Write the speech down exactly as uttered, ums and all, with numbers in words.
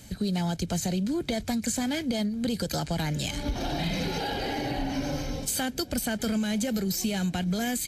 Winawati Pasaribu datang ke sana dan berikut laporannya. Satu persatu remaja berusia empat belas